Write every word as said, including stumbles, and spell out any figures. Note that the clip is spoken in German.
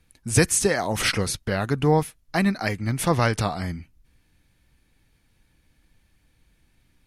setzte er auf Schloss Bergedorf einen eigenen Verwalter ein.